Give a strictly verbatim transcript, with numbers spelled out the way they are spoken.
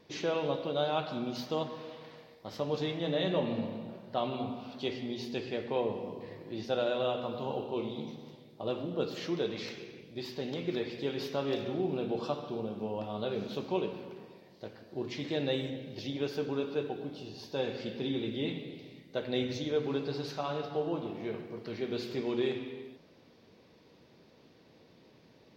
Šel na to na nějaké místo a samozřejmě nejenom tam v těch místech jako Izraele a tam toho okolí, ale vůbec všude, když byste někde chtěli stavět dům nebo chatu nebo já nevím, cokoliv, tak určitě nejdříve se budete, pokud jste chytrý lidi, tak nejdříve budete se schánět po vodě, že jo? Protože bez ty vody